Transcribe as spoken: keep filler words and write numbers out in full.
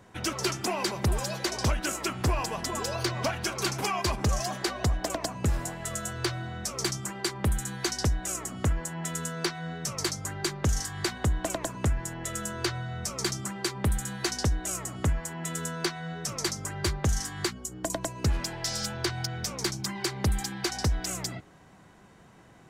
Haydi baba, haydi baba, haydi baba.